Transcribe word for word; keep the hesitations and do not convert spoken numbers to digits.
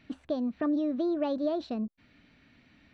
skin from U V radiation.